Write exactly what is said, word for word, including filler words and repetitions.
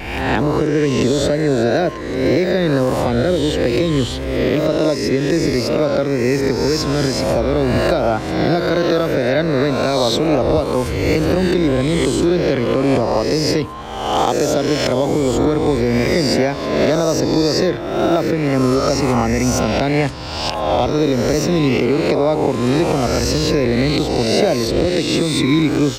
a mujer de veintidós años de edad deja en la orfandad a dos pequeños. El fatal accidente se registró la tarde de este jueves en una recicladora ubicada en la carretera federal noventa Basolo-Irapuato, en tronque Libramiento Sur en territorio irapuatense. A pesar del trabajo de los cuerpos de emergencia, ya nada se pudo hacer. La fémina murió casi de manera instantánea. Parte de la empresa en el interior quedó acordonada con la presencia de elementos policiales, protección civil y cruz